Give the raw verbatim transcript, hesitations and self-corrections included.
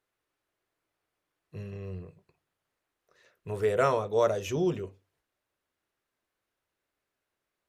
Hum, no verão, agora julho?